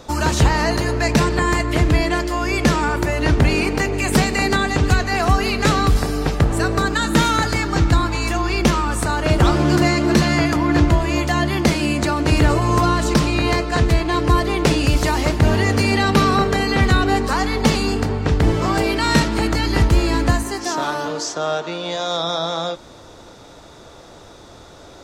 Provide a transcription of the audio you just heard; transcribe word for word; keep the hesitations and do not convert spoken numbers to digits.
पूरा शहर बेगाना इत्थे मेरा कोई ना फिर प्रीत किसे दे नाल कदे होई ना ज़माना ज़ालिम तां वी रोई ना सारे रंग वेख ले हुण कोई डर नहीं जांदी रहू आशिकी है कदे ना मरनी चाहे तुरदी रवां मिलना वे घर नहीं कोई ना इत्थे दिल दियां दसदा सानू सारियां